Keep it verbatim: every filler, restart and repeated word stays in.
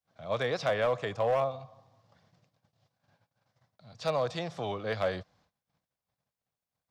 我哋一齊有個祈禱啊！親愛天父，你係